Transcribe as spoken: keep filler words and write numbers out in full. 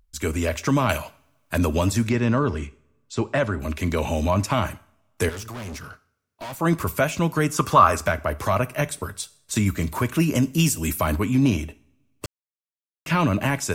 go the extra mile, and the ones who get in early so everyone can go home on time. There's Grainger, offering professional-grade supplies backed by product experts so you can quickly and easily find what you need. Count on access